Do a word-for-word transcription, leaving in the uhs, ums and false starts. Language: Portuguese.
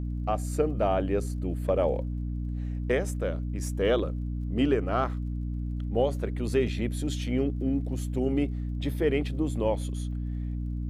as sandálias do faraó. Esta estela milenar mostra que os egípcios tinham um costume diferente dos nossos.